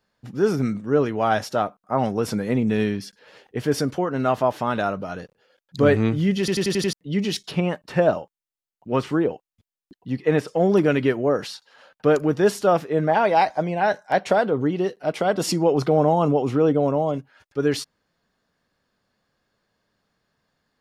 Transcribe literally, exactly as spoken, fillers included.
this is really why I stopped. I don't listen to any news. If it's important enough, I'll find out about it. But mm-hmm. you just, just, just, you just can't tell what's real. You, and it's only going to get worse. But with this stuff in Maui, I, I mean, I, I tried to read it. I tried to see what was going on, what was really going on. But there's